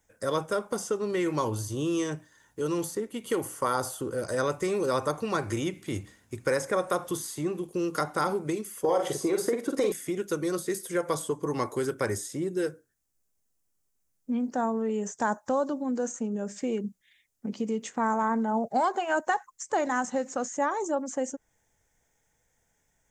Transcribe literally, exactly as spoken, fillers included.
Ela tá passando meio malzinha. Eu não sei o que que eu faço. Eh, Ela tem, ela tá com uma gripe e parece que ela tá tossindo com um catarro bem forte, assim. Eu sei que tu tem filho também, não sei se tu já passou por uma coisa parecida. Então, Luiz, tá todo mundo assim, meu filho. Não queria te falar, não. Ontem eu até postei nas redes sociais, eu não sei se